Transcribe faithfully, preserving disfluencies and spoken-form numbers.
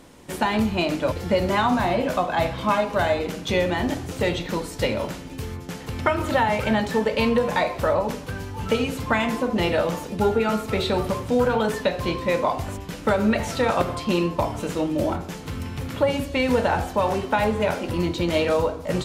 Same handle. They're now made of a high-grade German surgical steel. From today and until the end of April, these brands of needles will be on special for four dollars fifty per box for a mixture of ten boxes or more. Please bear with us while we phase out the energy needle